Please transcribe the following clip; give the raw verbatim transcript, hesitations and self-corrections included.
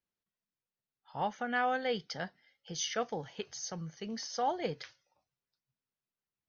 Half an hour later, his shovel hit something solid.